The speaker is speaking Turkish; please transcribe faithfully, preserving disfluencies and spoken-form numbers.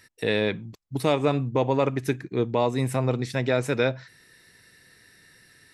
E, Bu tarzdan babalar bir tık e, bazı insanların işine gelse de